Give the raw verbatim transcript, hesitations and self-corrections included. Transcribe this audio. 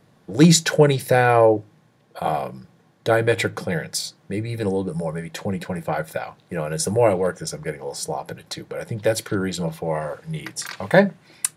at least twenty thou um, diametric clearance, maybe even a little bit more, maybe twenty, twenty-five thou. You know, and as the more I work this, I'm getting a little slop in it too. But I think that's pretty reasonable for our needs. Okay.